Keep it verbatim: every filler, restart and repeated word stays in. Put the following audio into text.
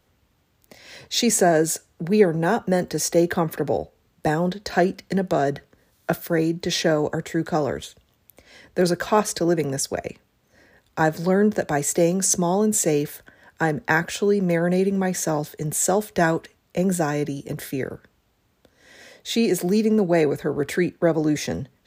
She says, "We are not meant to stay comfortable, bound tight in a bud, afraid to show our true colors. There's a cost to living this way. I've learned that by staying small and safe, I'm actually marinating myself in self-doubt, anxiety, and fear." She is leading the way with her retreat revolution,